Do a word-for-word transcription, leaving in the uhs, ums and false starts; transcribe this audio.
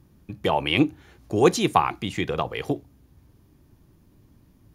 表明国际法必须得到维护。